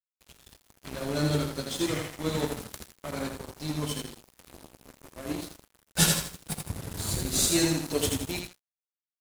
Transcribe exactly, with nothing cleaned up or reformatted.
inaugurando los terceros Juegos Paradeportivos en el país, seiscientos y pico